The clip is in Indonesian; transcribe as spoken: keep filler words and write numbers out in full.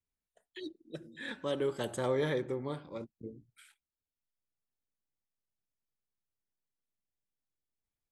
Waduh, kacau ya itu mah. Waduh.